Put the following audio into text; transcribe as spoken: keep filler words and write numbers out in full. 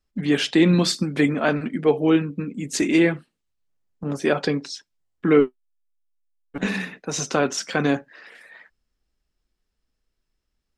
wir stehen mussten wegen einem überholenden I C E. Und man sich auch denkt, blöd, dass es da jetzt keine